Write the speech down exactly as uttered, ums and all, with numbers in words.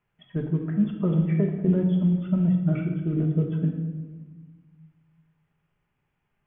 Этот принцип означает придать саму ценность нашей цивилизации.